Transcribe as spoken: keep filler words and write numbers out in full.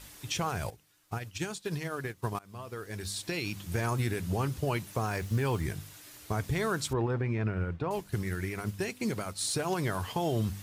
Child. I just inherited from my mother an estate valued at one point five million dollars. My parents were living in an adult community, and I'm thinking about selling our home